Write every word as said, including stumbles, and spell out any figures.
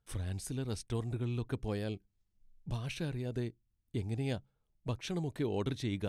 ഫ്രാൻസിലെ റെസ്റ്റോറന്റുകളിലൊക്കെ പോയാൽ ഭാഷ അറിയാതെ എങ്ങനെയാ ഭക്ഷണമൊക്കെ ഓഡർ ചെയ്യുക?